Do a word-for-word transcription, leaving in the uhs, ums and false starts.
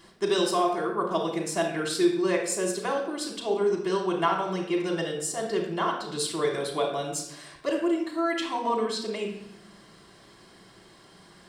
The bill's author, Republican Senator Sue Glick, says developers have told her the bill would not only give them an incentive not to destroy those wetlands, but it would encourage homeowners to maintain